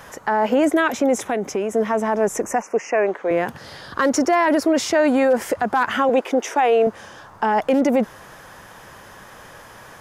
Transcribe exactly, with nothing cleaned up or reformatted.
Uh, he is now actually in his twenties and has had a successful showing career. And today I just want to show you about how we can train uh, individuals